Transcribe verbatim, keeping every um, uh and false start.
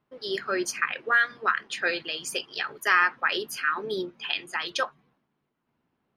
意去柴灣環翠里食油炸鬼炒麵艇仔粥